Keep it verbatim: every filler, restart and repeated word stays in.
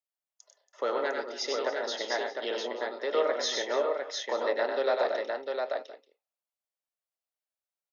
Fue una noticia internacional y el mundo entero reaccionó condenando el ataque.